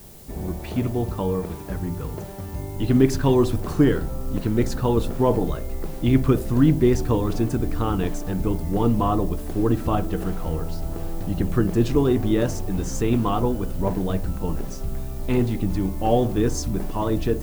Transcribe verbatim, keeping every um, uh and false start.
repeatable color with every build. You can mix colors with clear, you can mix colors with rubber-like. You can put three base colors into the Connex and build one model with forty-five different colors. You can print digital A B S in the same model with rubber-like components. And you can do all this with PolyJet